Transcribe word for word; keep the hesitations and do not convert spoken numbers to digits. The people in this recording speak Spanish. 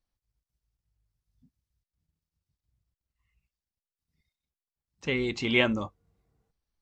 Sí, chileando.